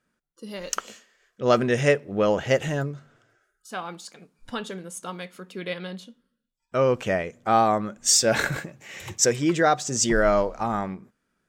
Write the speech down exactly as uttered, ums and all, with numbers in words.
to hit. eleven to hit will hit him. So I'm just going to punch him in the stomach for two damage. Okay. Um. So, so he drops to zero. Um.